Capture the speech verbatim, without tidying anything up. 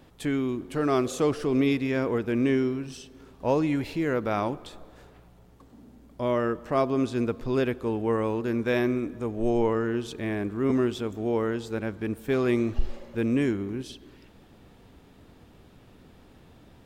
to turn on social media or the news, all you hear about are problems in the political world, and then the wars and rumors of wars that have been filling the news.